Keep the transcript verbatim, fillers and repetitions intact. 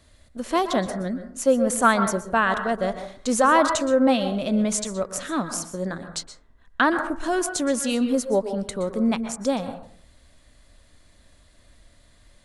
The fair gentleman, seeing the signs of bad weather, desired to remain in Mister Rook's house for the night, and proposed to resume his walking tour the next day.